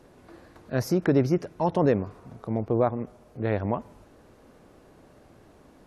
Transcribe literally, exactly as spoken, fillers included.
ainsi que des visites en tandem, comme on peut voir derrière moi.